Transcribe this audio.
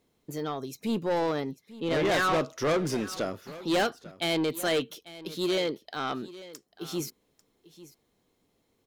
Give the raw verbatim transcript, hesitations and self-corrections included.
and all these people, and you know, oh, yeah, now, it's about drugs and stuff. Yep, and it's like he didn't. Um, he's he's